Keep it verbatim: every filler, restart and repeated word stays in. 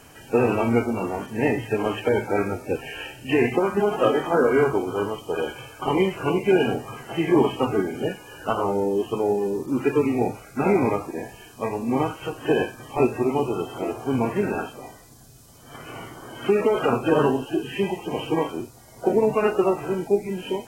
ただ何百万ね、せんまん近いかかりまして、じゃあいただきました、あれ、はい、ありがとうございましたね。紙、紙切れの寄付をしたというね、あの、その、受け取りも何もなくね、あの、もらっちゃって、はい、それまでですから、これまずいんじゃないですか。それから、じゃあ、あの、申告とかしてます？ここのお金ってだって全部公金でしょ？